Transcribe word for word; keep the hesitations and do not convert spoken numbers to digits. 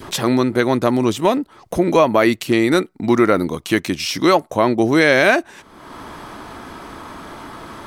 장문 백 원, 단문 오십 원, 콩과 마이케이는 무료라는 거 기억해 주시고요. 광고 후에